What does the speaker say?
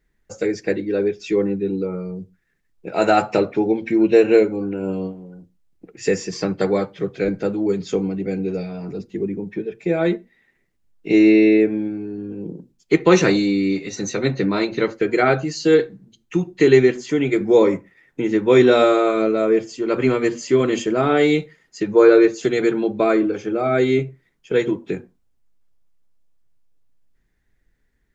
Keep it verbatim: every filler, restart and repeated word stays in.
basta che scarichi la versione del, adatta al tuo computer con se è sessantaquattro o trentadue, insomma dipende da, dal tipo di computer che hai. E, e poi c'hai essenzialmente Minecraft gratis, tutte le versioni che vuoi. Quindi se vuoi la, la, versione, la prima versione ce l'hai, se vuoi la versione per mobile ce l'hai, ce l'hai tutte.